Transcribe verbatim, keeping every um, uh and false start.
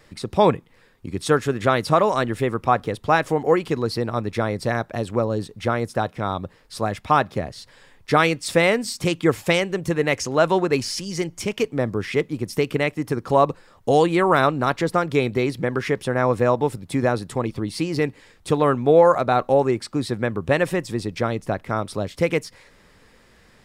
week's opponent. You could search for the Giants Huddle on your favorite podcast platform, or you can listen on the Giants app as well as giants.com slash podcasts. Giants fans, take your fandom to the next level with a season ticket membership. You can stay connected to the club all year round, not just on game days. Memberships are now available for the two thousand twenty-three season. To learn more about all the exclusive member benefits, visit giants.com slash tickets.